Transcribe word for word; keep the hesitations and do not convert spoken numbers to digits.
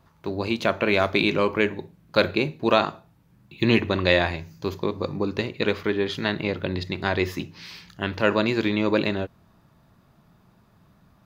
तो वही चैप्टर यहाँ पे इलैबोरेट करके पूरा यूनिट बन गया है, तो उसको बोलते हैं refrigeration and air conditioning, R A C. And third one is renewable energy.